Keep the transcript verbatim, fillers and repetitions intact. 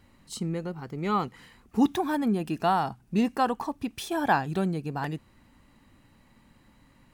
진맥을 받으면 보통 하는 얘기가 밀가루 커피 피하라 이런 얘기 많이